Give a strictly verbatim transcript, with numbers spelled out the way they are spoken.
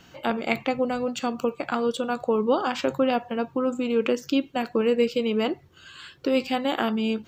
আমি একটা গুণাগুণ সম্পর্কে আলোচনা করব। আশা করি আপনারা পুরো ভিডিওটা স্কিপ না করে দেখে নেবেন। তো এখানে আমি